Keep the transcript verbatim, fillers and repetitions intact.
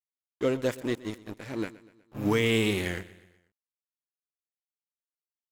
Gör det definitivt inte heller. Where?